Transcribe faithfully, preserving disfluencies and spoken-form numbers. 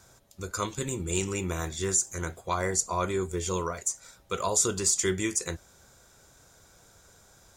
The company mainly manages and acquires audio-visual rights, but also distributes and